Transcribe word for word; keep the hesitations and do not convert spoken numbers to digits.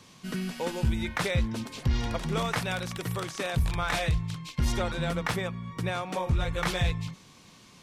all over your cat. Applause now, that's the first half of my act. Started out a pimp, now I'm more like a Mac.